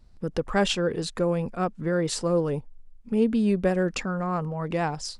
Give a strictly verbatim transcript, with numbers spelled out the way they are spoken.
but the pressure is going up very slowly. Maybe you better turn on more gas.